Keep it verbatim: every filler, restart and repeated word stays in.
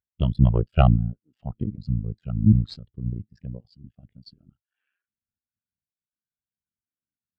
de som har varit framme, fartygen som har varit framme och nosat på den brittiska basen i Falklandsöarna.